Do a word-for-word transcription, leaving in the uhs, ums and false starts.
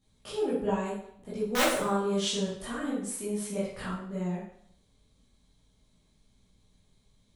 King replied that it was only a short time since he had come there.